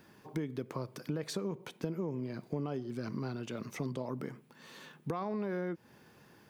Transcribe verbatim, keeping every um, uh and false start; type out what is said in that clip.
byggde på att läxa upp den unge och naive managern från Derby. Brown